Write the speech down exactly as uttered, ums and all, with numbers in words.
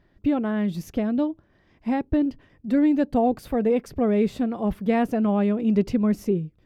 espionage scandal happened during the talks for the exploration of gas and oil in the Timor Sea.